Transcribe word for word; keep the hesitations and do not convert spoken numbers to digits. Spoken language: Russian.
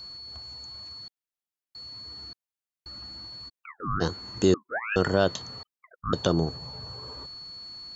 Я рад этому.